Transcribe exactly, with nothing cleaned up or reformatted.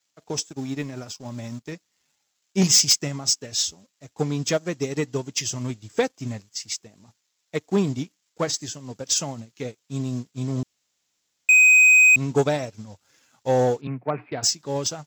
a costruire nella sua mente il sistema stesso e comincia a vedere dove ci sono i difetti nel sistema. E quindi queste sono persone che in, in un in governo o in qualsiasi cosa